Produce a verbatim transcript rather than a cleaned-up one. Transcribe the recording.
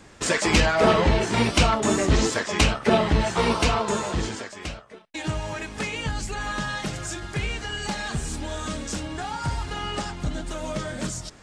Sexy out. Sexy out. Sexy out. You know what it feels like to be the last one to know the lock on the doors.